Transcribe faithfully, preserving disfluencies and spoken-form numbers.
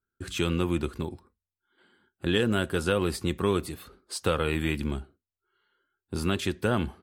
Облегченно выдохнул. Лена оказалась не против, старая ведьма. Значит, там,